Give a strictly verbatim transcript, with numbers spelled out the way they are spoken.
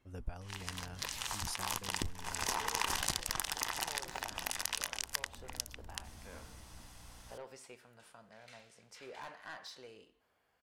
of the belly and the east side and the bottom of the back. Yeah. But obviously from the front they're amazing too. And actually,